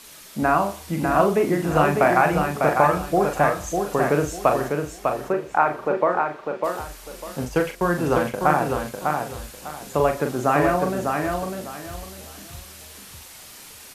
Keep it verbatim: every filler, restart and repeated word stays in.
Now, you can now elevate your design by adding clip art or text for a bit of spice. Click Add Clip Art, add clip art, and search for a design to add. Select the design element,